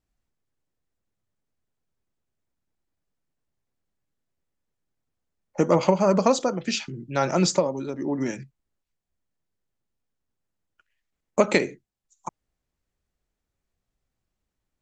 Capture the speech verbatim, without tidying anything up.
هيبقى هيبقى خلاص بقى مفيش يعني انستوببل زي ما بيقولوا يعني. اوكي.